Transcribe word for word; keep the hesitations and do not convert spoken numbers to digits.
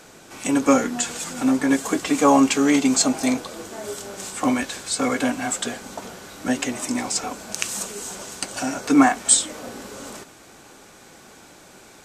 in a boat, and I'm going to quickly go on to reading something from it so I don't have to make anything else up. Uh, the maps.